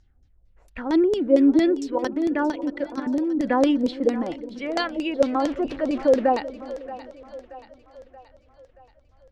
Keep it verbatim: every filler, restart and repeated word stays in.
स्थानी व्यंजन स्वादें दा एक आनंददाई मिश्रण है जेड़ा मिगी रोमांचत करी छोड़दा है।